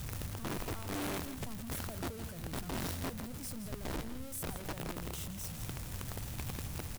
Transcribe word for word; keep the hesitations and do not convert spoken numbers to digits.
बहुत ही सुंदर लगते हैं ये सारे कॉम्बिनेशंस।